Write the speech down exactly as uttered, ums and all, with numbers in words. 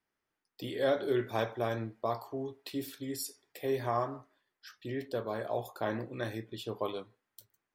Die Erdöl-Pipeline Baku-Tiflis-Ceyhan spielt dabei auch keine unerhebliche Rolle.